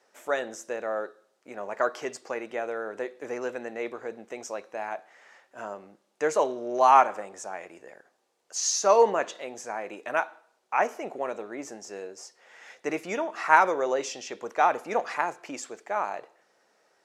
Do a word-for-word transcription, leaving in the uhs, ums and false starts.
friends that are, you know, like our kids play together, or they, they live in the neighborhood and things like that. Um, there's a lot of anxiety there. So much anxiety. And I, I think one of the reasons is that if you don't have a relationship with God, if you don't have peace with God,